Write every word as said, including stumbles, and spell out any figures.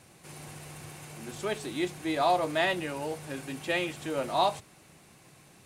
The switch that used to be auto manual has been changed to an off